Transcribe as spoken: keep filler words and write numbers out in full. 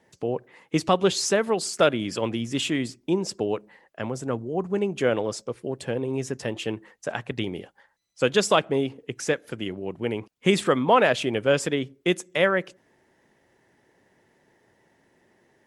sport. He's published several studies on these issues in sport and was an award-winning journalist before turning his attention to academia. So just like me, except for the award-winning. He's from Monash University. It's Eric.